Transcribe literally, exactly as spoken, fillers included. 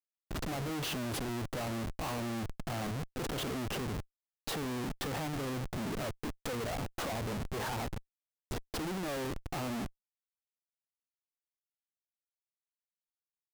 migrations we've done on, um, especially in Kitty, to, to handle the uh, big data problem we have. So we know um,